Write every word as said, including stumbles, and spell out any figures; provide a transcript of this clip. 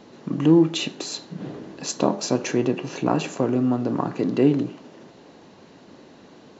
Blue chips stocks are traded with large volume on the market daily.